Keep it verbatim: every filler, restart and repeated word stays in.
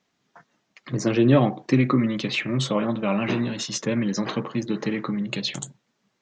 Les ingénieurs en télécommunications s'orientent vers l'ingénierie système et les entreprises de télécommunications.